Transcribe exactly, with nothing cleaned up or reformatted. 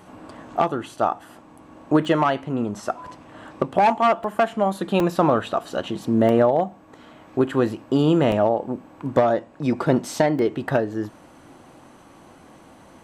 other stuff, which in my opinion sucked. The Palm Pilot Professional also came with some other stuff, such as mail, which was email, but you couldn't send it because